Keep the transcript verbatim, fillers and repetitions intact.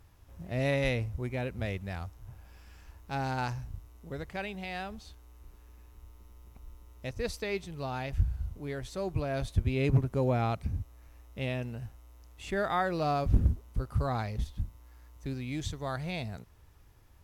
Hey, we got it made now. Uh, we're the Cunninghams. At this stage in life, we are so blessed to be able to go out and share our love for Christ through the use of our hands.